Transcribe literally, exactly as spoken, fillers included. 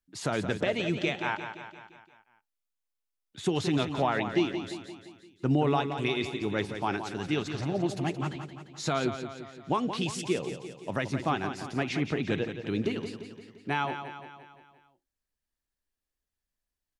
So, so the better you get at sourcing and acquiring deals, the more likely it is that you'll raise the finance for the deals, because everyone wants to make money. So one key skill of raising finance is to make sure you're pretty good at doing deals. Now,